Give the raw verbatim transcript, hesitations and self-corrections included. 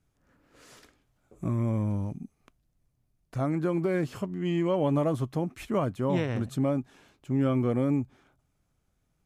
어, 당정대 협의와 원활한 소통은 필요하죠. 예. 그렇지만 중요한 거는